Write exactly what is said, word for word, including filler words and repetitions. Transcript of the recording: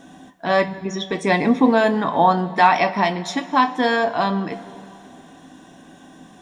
äh, diese speziellen Impfungen und da er keinen Chip hatte, ähm